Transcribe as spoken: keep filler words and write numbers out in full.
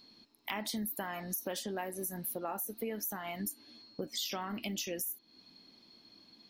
Achenstein specializes in philosophy of science with strong interests